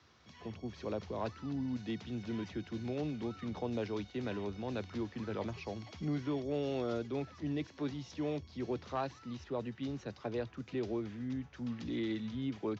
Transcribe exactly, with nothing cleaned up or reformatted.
qu'on trouve sur la foire à tout, des pins de Monsieur Tout-le-Monde, dont une grande majorité malheureusement n'a plus aucune valeur marchande. Nous aurons euh, donc une exposition qui retrace l'histoire du pins à travers toutes les revues, tous les livres